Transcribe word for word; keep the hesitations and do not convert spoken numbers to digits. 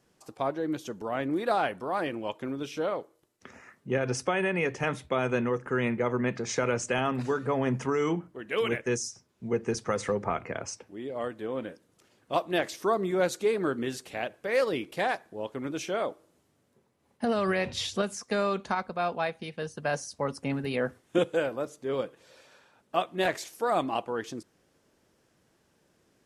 The Padre, Mister Brian Weedeye. Brian, welcome to the show. Yeah, despite any attempts by the North Korean government to shut us down, we're going through we're doing with it. this with this Press Row podcast. We are doing it. Up next from U S Gamer, Miz Kat Bailey. Kat, welcome to the show. Hello, Rich. Let's go talk about why FIFA is the best sports game of the year. Let's do it. Up next from Operations